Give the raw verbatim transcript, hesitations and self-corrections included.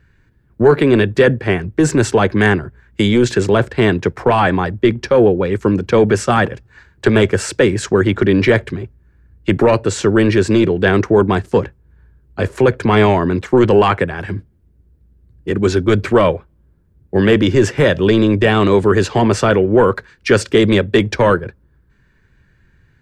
Working in a deadpan, businesslike manner, he used his left hand to pry my big toe away from the toe beside it, to make a space where he could inject me. He brought the syringe's needle down toward my foot. I flicked my arm and threw the locket at him. It was a good throw. Or maybe his head, leaning down over his homicidal work, just gave me a big target.